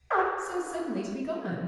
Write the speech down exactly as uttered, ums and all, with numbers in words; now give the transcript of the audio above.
so suddenly to be gone.